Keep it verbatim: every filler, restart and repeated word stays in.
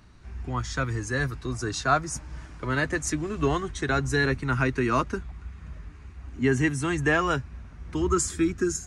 com a chave reserva, todas as chaves. A caminhonete é de segundo dono, tirado zero aqui na Rai Toyota. E as revisões dela todas feitas